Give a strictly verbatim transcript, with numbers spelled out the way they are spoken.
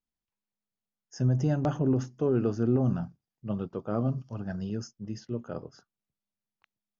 Se metían bajo los toldos de lona, donde tocaban organillos dislocados.